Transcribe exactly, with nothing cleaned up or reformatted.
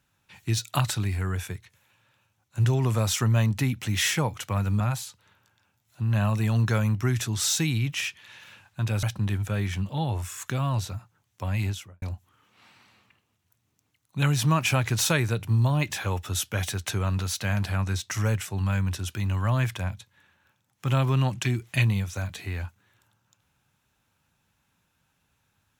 is utterly horrific, and all of us remain deeply shocked by the mass, and now the ongoing brutal siege and a threatened invasion of Gaza by Israel. There is much I could say that might help us better to understand how this dreadful moment has been arrived at, but I will not do any of that here.